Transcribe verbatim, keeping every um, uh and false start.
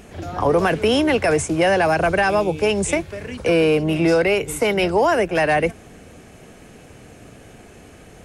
Mauro Martín, el cabecilla de la barra brava boquense, eh, Migliore se negó a declarar